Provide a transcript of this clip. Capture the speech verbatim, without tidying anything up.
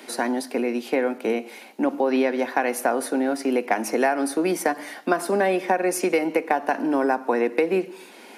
años que le dijeron que no podía viajar a Estados Unidos y le cancelaron su visa, más una hija residente, Cata, no la puede pedir.